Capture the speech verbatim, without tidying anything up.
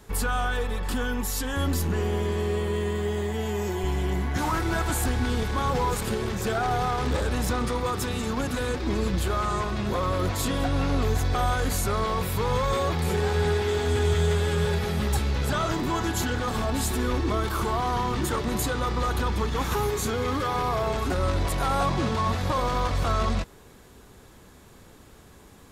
Tide, it consumes me. You would never save me if my walls came down. Head is underwater, you would let me drown. Watching as I suffocate. Darling, pull the trigger, honey, steal my crown. Choke me till I black out, put your hands around. Cut out my heart.